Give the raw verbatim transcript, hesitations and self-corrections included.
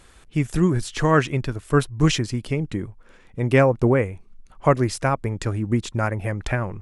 He threw his charge into the first bushes he came to, and galloped away, hardly stopping till he reached Nottingham town.